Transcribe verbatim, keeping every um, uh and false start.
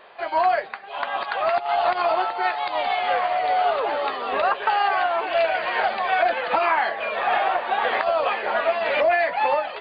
boy. Oh, look at that. It's hard.